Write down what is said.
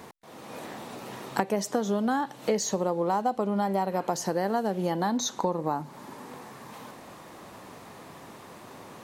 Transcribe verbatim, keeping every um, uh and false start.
Aquesta zona és sobrevolada per una llarga passarel·la de vianants corba.